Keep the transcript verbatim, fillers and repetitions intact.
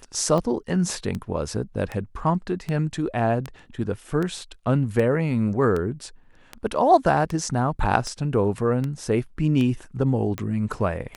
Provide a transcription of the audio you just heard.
subtle instinct was it that had prompted him to add to the first unvarying words, "But all that is now past and over, and safe beneath the mouldering clay."